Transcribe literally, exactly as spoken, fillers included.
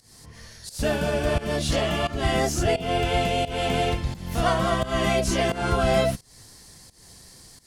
Search endlessly, find till we